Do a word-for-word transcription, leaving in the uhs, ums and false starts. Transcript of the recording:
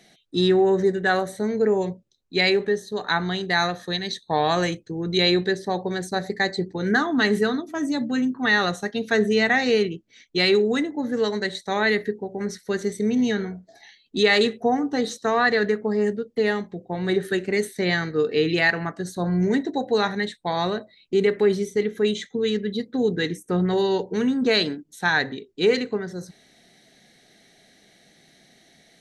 e o ouvido dela sangrou. E aí o pessoal, a mãe dela foi na escola e tudo, e aí o pessoal começou a ficar tipo, não, mas eu não fazia bullying com ela, só quem fazia era ele. E aí o único vilão da história ficou como se fosse esse menino. E aí conta a história ao decorrer do tempo, como ele foi crescendo. Ele era uma pessoa muito popular na escola e depois disso ele foi excluído de tudo. Ele se tornou um ninguém, sabe? Ele começou a